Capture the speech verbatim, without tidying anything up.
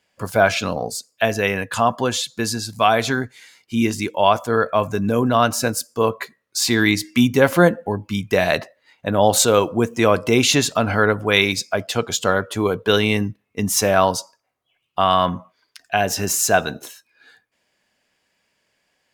professionals. As a, an accomplished business advisor, he is the author of the No Nonsense book series, Be Different or Be Dead. And also with the audacious, unheard of ways I took a startup to a billion in sales um, as his seventh.